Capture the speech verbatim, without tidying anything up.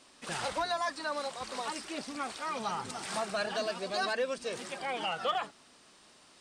আর কইলা লাগছি না মানে কত মাছ আরে কে শোনার কালা মাছ বারে যা লাগবে মাছ বারে বসছে এটা কালা ধরা